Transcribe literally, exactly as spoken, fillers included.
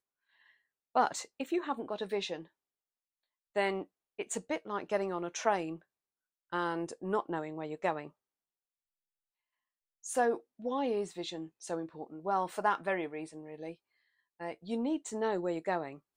But if you haven't got a vision, then it's a bit like getting on a train and not knowing where you're going. So why is vision so important? Well, for that very reason, really. Uh, you need to know where you're going